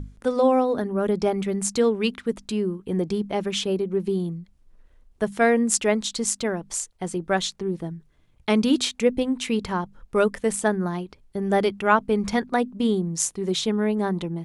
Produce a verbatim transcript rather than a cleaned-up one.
The laurel and rhododendron still reeked with dew in the deep ever-shaded ravine. The ferns drenched his stirrups as he brushed through them, and each dripping treetop broke the sunlight and let it drop in tent-like beams through the shimmering undermist.